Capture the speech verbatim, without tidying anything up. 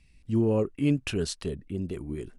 you are interested in the will.